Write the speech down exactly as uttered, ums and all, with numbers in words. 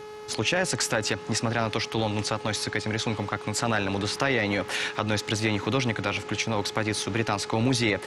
Случается, кстати, несмотря на то, что лондонцы относятся к этим рисункам как к национальному достоянию. Одно из произведений художника даже включено в экспозицию Британского музея.